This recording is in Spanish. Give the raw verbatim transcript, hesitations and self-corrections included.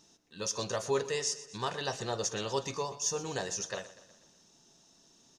Los contrafuertes, más relacionados con el gótico, son una de sus características.